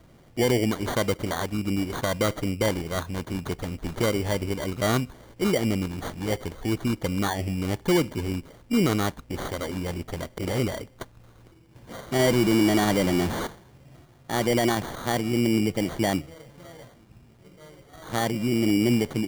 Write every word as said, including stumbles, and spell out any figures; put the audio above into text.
ورغم إصابة العديد بإصابات بالغة نتيجة انفجار هذه الألغام، إلا أن ميليشيات الحوثي تمنعهم من التوجه لمناطق الشرعية لتلقي العلاج. ما يريد مننا هذا الناس، هذا الناس خارجين من ملة الإسلام، خارجين من ملة